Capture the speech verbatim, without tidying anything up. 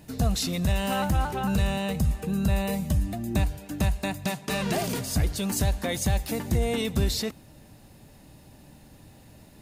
ต้องชีนายนายนายนายใส่จงสักไก่สักแค่เตยเบอร์